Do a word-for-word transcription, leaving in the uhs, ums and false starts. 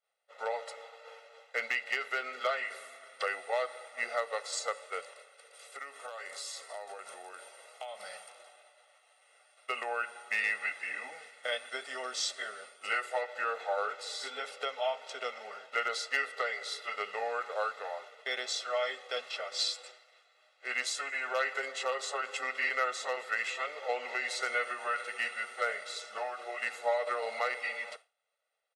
brought and be given life by what you have accepted through Christ our Lord. Amen. The Lord be with you. And with your spirit. Lift up your hearts. We lift them up to the Lord. Let us give thanks to the Lord our God. It is right and just. It is truly right and just, our duty and our salvation, always and everywhere to give you thanks, Lord, Holy Father, Almighty,